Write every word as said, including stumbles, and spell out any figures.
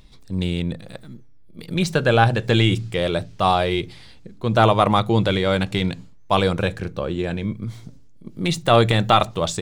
niin mistä te lähdette liikkeelle? Tai kun täällä on varmaan kuuntelijoinakin paljon rekrytoijia, niin mistä oikein tarttua